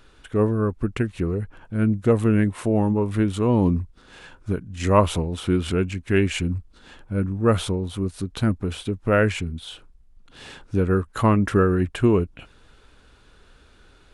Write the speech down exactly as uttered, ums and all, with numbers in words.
discover a particular and governing form of his own that jostles his education and wrestles with the tempest of passions that are contrary to it.